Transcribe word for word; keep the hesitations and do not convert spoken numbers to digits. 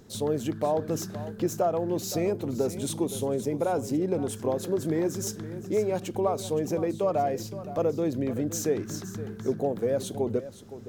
de pautas que estarão no centro das discussões em Brasília nos próximos meses e em articulações eleitorais para dois mil e vinte e seis. Eu converso com o deputado